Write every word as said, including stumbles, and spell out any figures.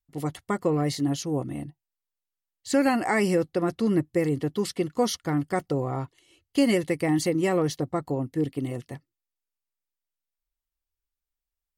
saapuvat pakolaisina Suomeen. Sodan aiheuttama tunneperintö tuskin koskaan katoaa keneltäkään sen jaloista pakoon pyrkineeltä.